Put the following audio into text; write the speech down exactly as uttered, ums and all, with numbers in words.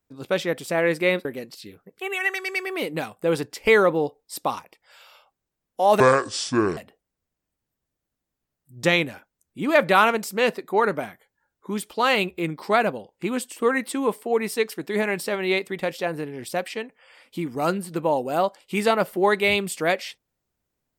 especially after Saturday's games, against you. No, that was a terrible spot. All that, that said, Dana, you have Donovan Smith at quarterback, who's playing incredible. He was thirty-two of forty-six for three hundred seventy-eight, three touchdowns and an interception. He runs the ball well. He's on a four-game stretch.